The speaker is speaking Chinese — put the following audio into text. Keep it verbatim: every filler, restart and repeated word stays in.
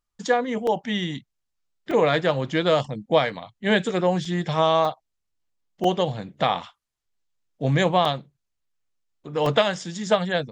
加密货币对我来讲，我觉得很怪嘛，因为这个东西它波动很大，我没有办法。我当然实际上现在怎